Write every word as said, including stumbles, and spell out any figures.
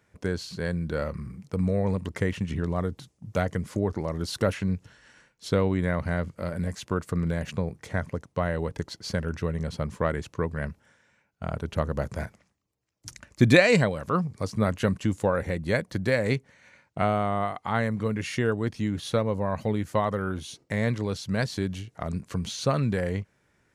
this and um, the moral implications. You hear a lot of back and forth, a lot of discussion. So we now have uh, an expert from the National Catholic Bioethics Center joining us on Friday's program uh, to talk about that. Today, however, let's not jump too far ahead yet. Today, uh, I am going to share with you some of our Holy Father's Angelus message on, from Sunday,